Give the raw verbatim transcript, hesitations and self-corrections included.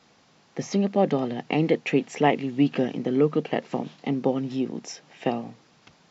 The Singapore dollar ended trade slightly weaker in the local platform and bond yields fell.